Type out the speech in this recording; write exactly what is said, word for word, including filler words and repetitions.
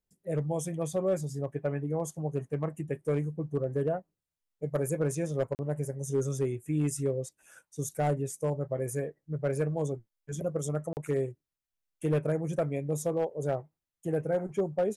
hermoso, y no solo eso, sino que también digamos como que el tema arquitectónico cultural de allá me parece precioso, la forma en la que están construidos sus edificios, sus calles, todo me parece, me parece hermoso. Es una persona como que, que le atrae mucho también, no solo, o sea, que le atrae mucho a un país,